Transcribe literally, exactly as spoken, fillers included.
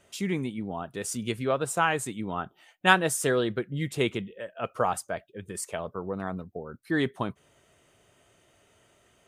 shooting that you want? Does he give you all the size that you want? Not necessarily, but you take a, a prospect of this caliber when they're on the board. Period, point.